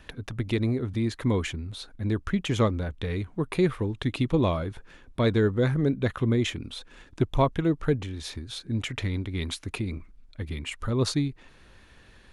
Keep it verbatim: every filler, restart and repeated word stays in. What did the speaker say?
at the beginning of these commotions, and their preachers on that day were careful to keep alive, by their vehement declamations, the popular prejudices entertained against the king, against prelacy,